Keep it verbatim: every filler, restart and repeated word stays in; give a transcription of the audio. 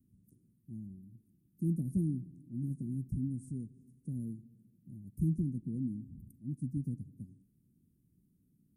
呃，今天早上我们要讲的题目是在呃天上的国民，我们一起低头祷告。